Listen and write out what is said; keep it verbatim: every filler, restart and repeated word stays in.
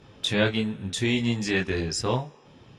죄악인, 죄인인지에 대해서